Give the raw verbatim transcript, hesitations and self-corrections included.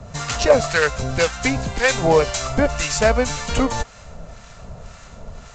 Chester defeats Penwood fifty-seven to